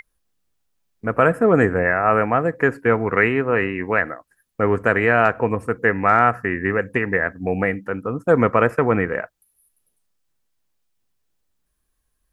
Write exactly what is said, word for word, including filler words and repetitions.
Me parece buena idea, además de que estoy aburrido y bueno, me gustaría conocerte más y divertirme al momento, entonces me parece buena idea.